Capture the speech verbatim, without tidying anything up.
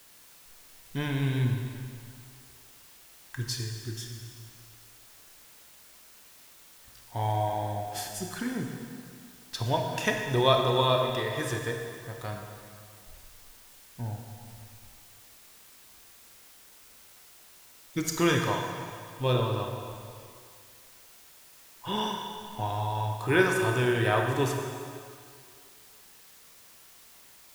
음, 음, 음. 그치, 그치. 어, 스크린 정확해? 너가, 너가 이게 했을 때? 약간, 어. 그치, 그러니까. 맞아, 맞아. 아, 그래서 다들 야구도 사-